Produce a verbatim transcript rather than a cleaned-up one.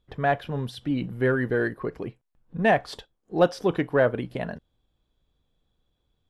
to maximum speed very, very quickly. Next, let's look at gravity cannon.